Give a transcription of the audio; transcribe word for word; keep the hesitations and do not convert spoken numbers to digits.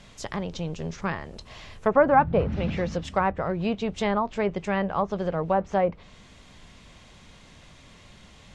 to any change in trend. For further updates, make sure to subscribe to our YouTube channel, Trade the Trend. Also visit our website,